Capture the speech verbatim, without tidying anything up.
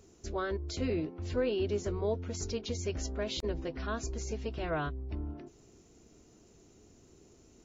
one, two, three. It is a more prestigious expression of the car-specific error.